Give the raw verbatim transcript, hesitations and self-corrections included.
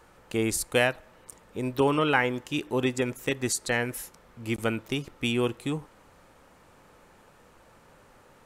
के स्क्वायर। इन दोनों लाइन की ओरिजिन से डिस्टेंस गिवन थी पी और क्यू।